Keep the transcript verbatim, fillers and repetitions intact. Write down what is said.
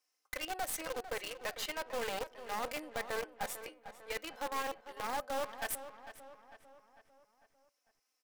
स्क्रीनस्य उपरि दक्षिणकोणे login button अस्ति। यदि भवान् लॉग आउट